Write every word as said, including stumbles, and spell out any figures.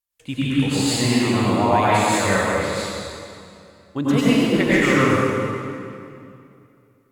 People standing on the wide stairways. When taking a picture